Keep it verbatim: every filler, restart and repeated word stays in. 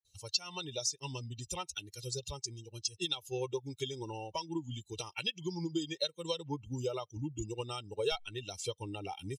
fa caman ni lase an ma midi trente ani quatorze heures trente ni ɲɔgɔn cɛ i n'a fɔ dɔgun kelen kɔnɔ pankuru wuli ko tan ani dugu minnu bɛ yen ni air Côte d'Ivoire b'o dugu yala k'olu don ɲɔgɔn na nɔgɔya ani lafiya kɔnɔna la ani